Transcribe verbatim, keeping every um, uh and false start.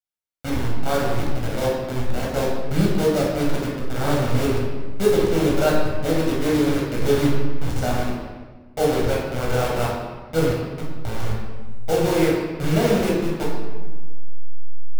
Oboje najmniej